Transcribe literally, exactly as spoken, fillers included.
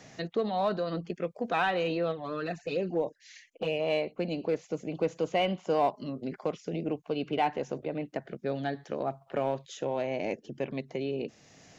nel tuo modo, non ti preoccupare, io la seguo. E quindi in questo, in questo senso mh, il corso di gruppo di Pilates ovviamente ha proprio un altro approccio e ti permette di